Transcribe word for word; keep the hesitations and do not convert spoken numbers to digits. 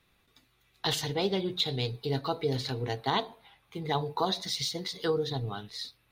El servei d'allotjament i de còpia de seguretat tindrà un cost de sis-cents euros anuals.